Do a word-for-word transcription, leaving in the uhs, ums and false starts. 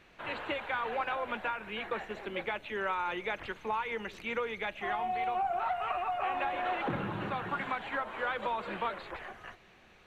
Just take uh, one element out of the ecosystem. You got your uh, you got your fly, your mosquito, you got your elm beetle, and uh, you take them, so pretty much you're up to your eyeballs in bugs.